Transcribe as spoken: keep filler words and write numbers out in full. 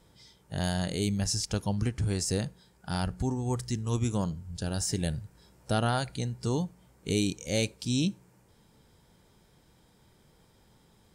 এই মেসেজটা কমপ্লিট হয়েছে। আর পূর্ববর্তী নবীগণ যারা ছিলেন তারা কিন্তু এই একই